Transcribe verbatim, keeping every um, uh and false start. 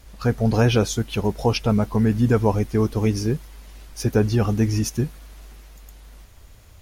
Répondrai-je à ceux qui reprochent à ma comédie d'avoir été autorisée, c'est-à-dire d'exister?